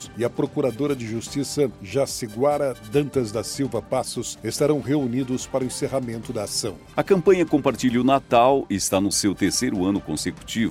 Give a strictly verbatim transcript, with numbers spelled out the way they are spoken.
e a Procuradora de Justiça Jaciguara Dantas da Silva Passos estarão reunidos para o encerramento da ação. A campanha Compartilhe o Natal está no seu terceiro ano consecutivo.